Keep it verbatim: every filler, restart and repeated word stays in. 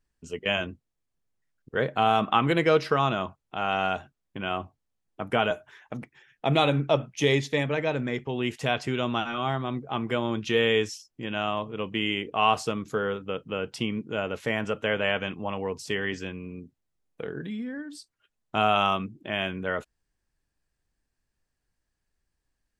again. Great. Um, I'm gonna go Toronto. Uh, you know, I've got a. I've, I'm not a, a Jays fan, but I got a maple leaf tattooed on my arm. I'm I'm going Jays. You know, it'll be awesome for the the team, uh, the fans up there. They haven't won a World Series in thirty years, um, and they're a